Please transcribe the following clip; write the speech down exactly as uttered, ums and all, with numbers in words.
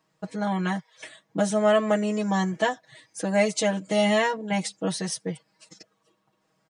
पतला होना है, बस हमारा मन ही नहीं मानता। सो गाइस चलते हैं अब नेक्स्ट प्रोसेस पे।